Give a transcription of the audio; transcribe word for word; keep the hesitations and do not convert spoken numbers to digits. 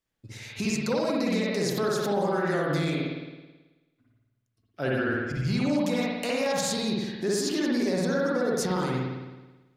He's going to get his first four hundred yard game. I agree. He will get A F C. This is going to be, has there ever been a time